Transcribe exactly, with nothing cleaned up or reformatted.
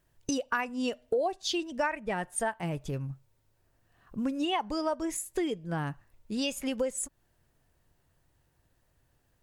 И они очень гордятся этим. Мне было бы стыдно, если бы